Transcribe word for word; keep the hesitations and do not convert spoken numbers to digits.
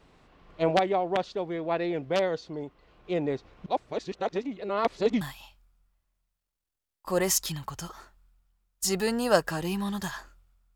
And why y'all rushed over here, why they embarrassed me in this. これ式のこと、自分には軽いものだ。